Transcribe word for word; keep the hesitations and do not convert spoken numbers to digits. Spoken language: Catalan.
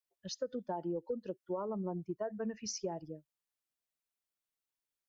estatutari o contractual amb l'entitat beneficiària.